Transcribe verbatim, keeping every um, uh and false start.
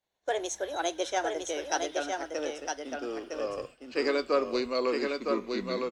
করে মিস করি। অনেক দেশে আমাদেরকে কাজের কারণে থাকতে হয়েছে। কিন্তু সেখানে তো আর বইমেলা সেখানে তো আর বইমেলা